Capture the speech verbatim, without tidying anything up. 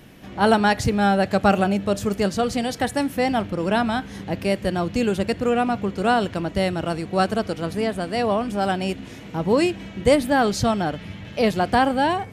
A la màxima de que per la nit pot sortir el sol, si no és que estem fent el programa, aquest Nautilus, aquest programa cultural que emetem a Ràdio quatre tots els dies de deu a onze de la nit, avui des del Sonar. És la tarda